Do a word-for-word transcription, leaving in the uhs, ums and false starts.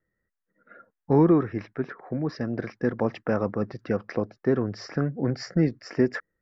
Өөрөөр хэлбэл, хүмүүс амьдрал дээр болж байгаа бодит явдлууд дээр үндэслэн үндэсний үзлээ зохиодог.